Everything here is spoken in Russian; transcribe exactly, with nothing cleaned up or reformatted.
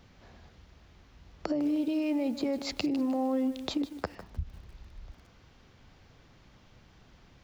балерины детский мультик.